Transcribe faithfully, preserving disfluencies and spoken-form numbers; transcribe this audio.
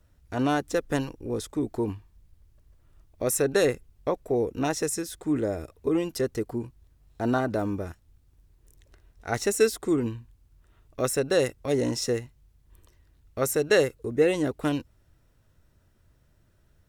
anaa kyɛpɛn wɔ school kom. Ɔsɛ dɛ ɔkɔ n'ahyɛsɛ school a ɔrenkyɛ teku anaa damba. Ahyɛsɛ school no, ɔsɛ dɛ ɔyɛ nhyɛ. Ɔsɛ dɛ obiara nya kwan